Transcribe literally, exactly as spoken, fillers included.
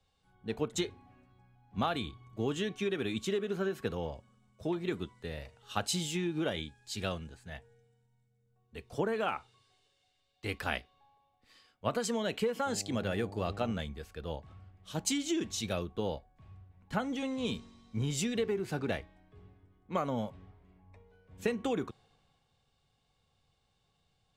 で、こっち。マリー、ごじゅうきゅうレベル、いちレベル差ですけど、攻撃力ってはちじゅうぐらい違うんですね。で、これが、でかい。私もね、計算式まではよくわかんないんですけど、はちじゅう違うと、単純ににじゅうレベル差ぐらい。まあ、あの、戦闘力